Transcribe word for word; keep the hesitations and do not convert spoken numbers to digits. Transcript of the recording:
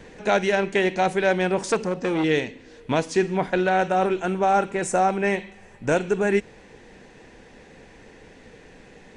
कादियान के काफिला में रुखसत होते हुए मस्जिद मोहल्ला दारुल अनवार के सामने दर्द भरी